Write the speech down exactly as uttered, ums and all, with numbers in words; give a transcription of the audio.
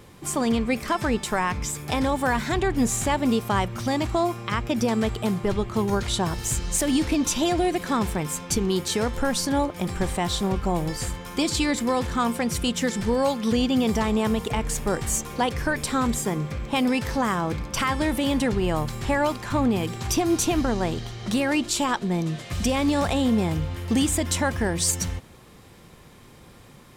counseling and recovery tracks, and over one hundred seventy-five clinical, academic, and biblical workshops, so you can tailor the conference to meet your personal and professional goals. This year's World Conference features world-leading and dynamic experts like Kurt Thompson, Henry Cloud, Tyler Vanderweel, Harold Koenig, Tim Timberlake, Gary Chapman, Daniel Amen, Lisa Turkhurst,